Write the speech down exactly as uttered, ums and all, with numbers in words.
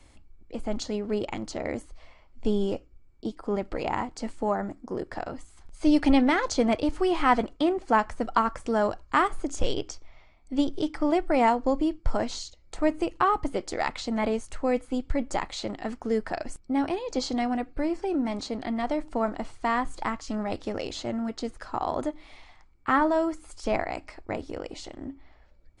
essentially re-enters the equilibria to form glucose. So you can imagine that if we have an influx of oxaloacetate, the equilibria will be pushed towards the opposite direction, that is, towards the production of glucose. Now, in addition, I want to briefly mention another form of fast-acting regulation, which is called allosteric regulation.